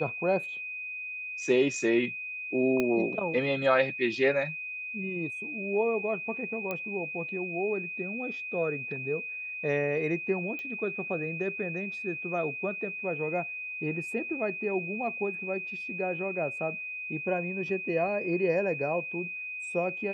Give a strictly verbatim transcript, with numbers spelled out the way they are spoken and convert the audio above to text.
StarCraft? Sei, sei. O então, MMORPG, né? Isso. O WoW eu gosto. Por que, que eu gosto do WoW? Porque o WoW ele tem uma história, entendeu? É, ele tem um monte de coisa pra fazer. Independente se tu vai, o quanto tempo tu vai jogar, ele sempre vai ter alguma coisa que vai te instigar a jogar, sabe? E pra mim no G T A ele é legal, tudo. Só que